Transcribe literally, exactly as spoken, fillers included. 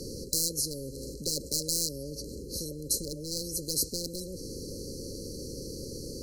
answer that allowed him to erase this building.